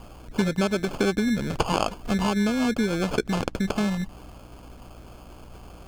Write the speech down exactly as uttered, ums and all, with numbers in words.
He had never disturbed him in his heart, and had no idea what it might contain.